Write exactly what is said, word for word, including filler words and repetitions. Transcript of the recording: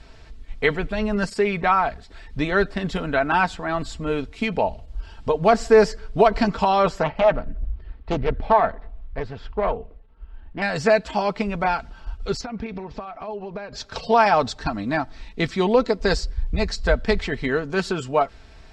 Everything in the sea dies. The earth turns into a nice round smooth cue ball. But what's this? What can cause the heaven to depart as a scroll? Now, is that talking about, some people have thought, oh, well, that's clouds coming. Now, if you look at this next uh, picture here, this is what